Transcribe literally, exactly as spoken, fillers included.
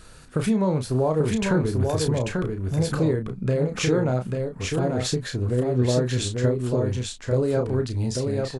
For a few moments, the water was turbid with the smoke, and it cleared. There, sure enough, there were five or six of the very largest trout floating belly upwards against the ice.